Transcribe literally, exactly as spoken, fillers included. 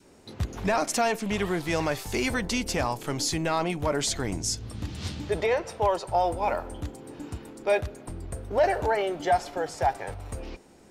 Now it's time for me to reveal my favorite detail from Tsunami water screens. The dance floor is all water, but let it rain just for a second.